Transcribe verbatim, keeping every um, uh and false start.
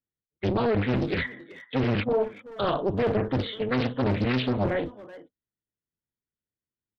礼貌问题，就是说，呃，我表达不行，但是不能接受。后来，